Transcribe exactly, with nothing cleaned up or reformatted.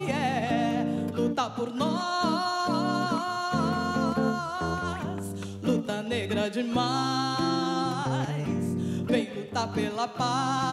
é lutar por nós. Luta negra demais, vem lutar pela paz.